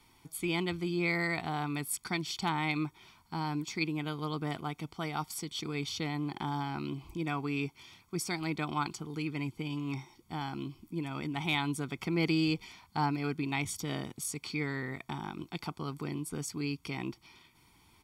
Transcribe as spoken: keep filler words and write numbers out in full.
It's the end of the year. Um, it's crunch time. Um, treating it a little bit like a playoff situation. Um, you know, we we certainly don't want to leave anything, um, you know, in the hands of a committee. Um, it would be nice to secure um, a couple of wins this week, and